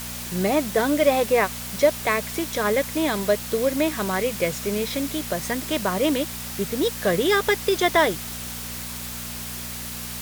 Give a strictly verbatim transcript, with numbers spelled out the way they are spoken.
मैं दंग रह गया जब टैक्सी चालक ने अम्बत्तूर में हमारे डेस्टिनेशन की पसंद के बारे में इतनी कड़ी आपत्ति जताई।